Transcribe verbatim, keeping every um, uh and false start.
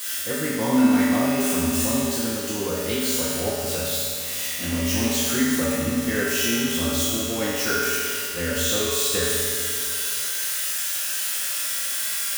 Every bone in my body, from the funny to the medulla, aches like all possessed, and my joints creak like a new pair of shoes on a schoolboy in church. They are so stiff.